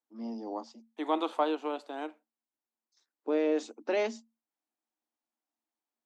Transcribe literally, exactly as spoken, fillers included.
medio o así. ¿Y cuántos fallos sueles tener? Pues tres.